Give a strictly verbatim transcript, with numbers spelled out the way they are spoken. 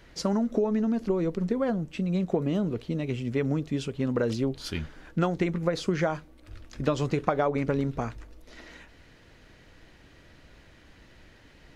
São não come no metrô. E eu perguntei, ué, não tinha ninguém comendo aqui, né? Que a gente vê muito isso aqui no Brasil. Sim. Não tem porque vai sujar. Então nós vamos ter que pagar alguém para limpar.